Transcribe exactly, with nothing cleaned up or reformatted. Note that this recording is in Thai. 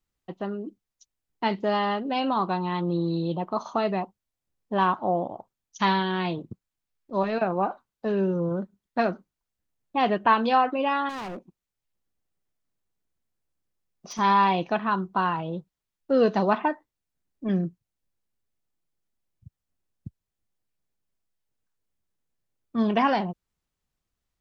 อาจจะอาจจะไม่เหมาะกับงานนี้แล้วก็ค่อยแบบลาออกใช่โอ้ยแบบว่าเออแบบอาจจะตามยอดไม่ได้ใช่ก็ทำไปเออแต่ว่าถ้าอืมอืมได้เท่าไหร่นะ